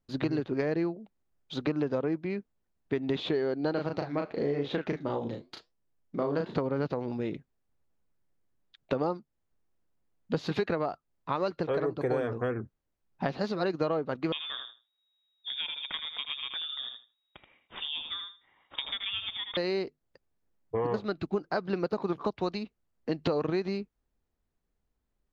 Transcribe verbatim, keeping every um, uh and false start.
سجل تجاري وسجل ضريبي، بان الش... ان انا فاتح مك... إيه، شركه مقاولات، مقاولات وتوريدات عموميه. تمام. بس الفكره بقى، عملت حلو الكلام ده الكلام، كله، حلو. هيتحسب عليك ضرايب، هتجيب. ايه، اه. لازم تكون قبل ما تاخد الخطوه دي انت اوريدي